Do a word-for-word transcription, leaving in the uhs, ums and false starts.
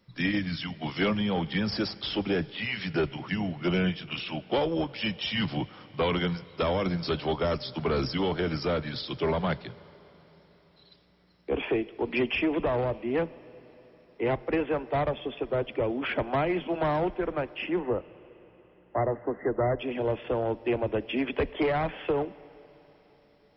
deles e o governo em audiências sobre a dívida do Rio Grande do Sul. Qual o objetivo da, Organ... da Ordem dos Advogados do Brasil ao realizar isso, doutor Lamacchia? Perfeito. O objetivo da O A B é apresentar à sociedade gaúcha mais uma alternativa para a sociedade em relação ao tema da dívida, que é a ação